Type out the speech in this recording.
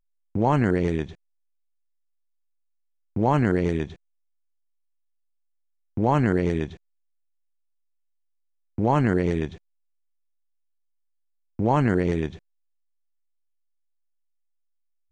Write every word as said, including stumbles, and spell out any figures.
Wanerated. Wanerated. Wanerated. Wanerated. Wanerated.